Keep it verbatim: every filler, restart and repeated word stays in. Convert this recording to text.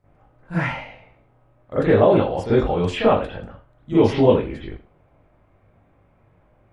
唉，而这老友随口又劝了劝他，又说了一句：